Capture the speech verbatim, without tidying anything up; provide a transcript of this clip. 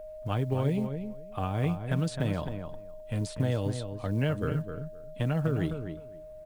My boy, I am a snail, and snails are never in a hurry.